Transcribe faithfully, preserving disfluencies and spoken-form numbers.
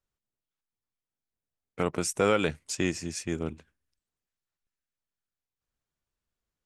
Pero pues te duele. Sí, sí, sí, duele.